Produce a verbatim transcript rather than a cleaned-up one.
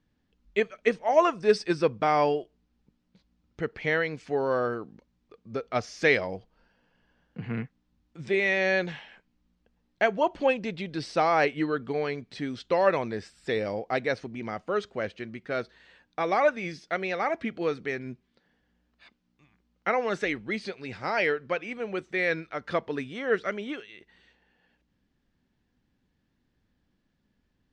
if if all of this is about preparing for the, a sale, mm-hmm. then at what point did you decide you were going to start on this sale? I guess would be my first question, because a lot of these, I mean, a lot of people has been, I don't want to say recently hired, but even within a couple of years, I mean, you,